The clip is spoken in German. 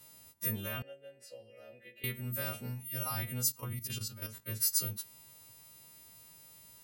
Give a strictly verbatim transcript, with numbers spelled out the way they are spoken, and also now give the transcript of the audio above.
Den Lernenden soll Raum gegeben werden, ihr eigenes politisches Weltbild zu entwickeln.